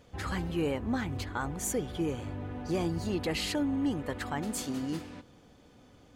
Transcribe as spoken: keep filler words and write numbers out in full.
穿越漫长岁月，演绎着生命的传奇。